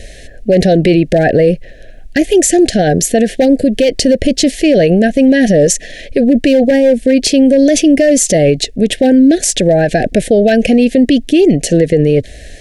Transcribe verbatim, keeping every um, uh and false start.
went on Biddy brightly. "I think sometimes that if one could get to the pitch of feeling nothing matters, it would be a way of reaching the letting go stage, which one must arrive at before one can even begin to live in the